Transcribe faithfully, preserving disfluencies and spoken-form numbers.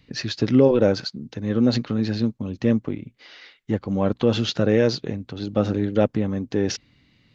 Si usted logra s- tener una sincronización con el tiempo y, y acomodar todas sus tareas, entonces va a salir rápidamente